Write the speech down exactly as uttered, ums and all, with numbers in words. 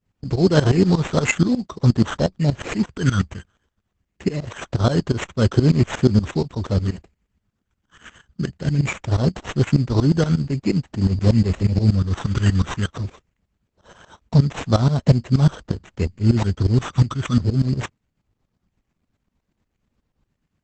Bruder Remus erschlug und die Stadt massiv benannte. Der Streit ist bei Königssöhnen vorprogrammiert. Mit einem Streit zwischen Brüdern beginnt die Legende von Romulus und Remus hierauf. Und zwar entmachtet der böse Großonkel von Romulus